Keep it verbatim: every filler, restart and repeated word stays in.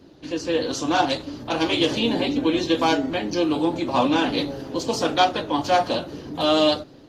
से सुना है और हमें यकीन है कि पुलिस डिपार्टमेंट जो लोगों की भावना है उसको सरकार तक पहुंचाकर